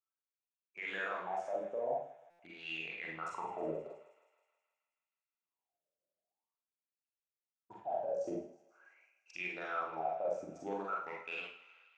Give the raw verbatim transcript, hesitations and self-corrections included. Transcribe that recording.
Él era más alto y el más corpulento. Sí, sí, la más fácil porque